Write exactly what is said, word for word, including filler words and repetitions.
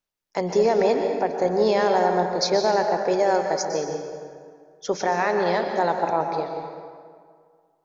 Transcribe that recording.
Antigament pertanyia a la demarcació de la Capella del Castell, sufragània de la parròquia.